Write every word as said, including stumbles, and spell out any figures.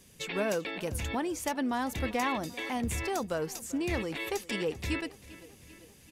Rogue gets twenty-seven miles per gallon and still boasts nearly fifty-eight cubic